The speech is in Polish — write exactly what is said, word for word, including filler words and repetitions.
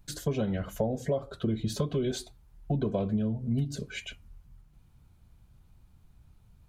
stworzeniach, fąflach, których istotą jest udowadniał nicość.